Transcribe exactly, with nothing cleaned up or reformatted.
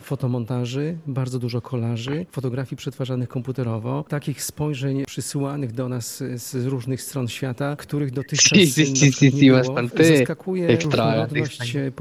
fotomontaży, bardzo dużo kolaży, fotografii przetwarzanych komputerowo, takich spojrzeń przysyłanych do nas z różnych stron świata, których dotychczas nie było. Zaskakuje różnorodność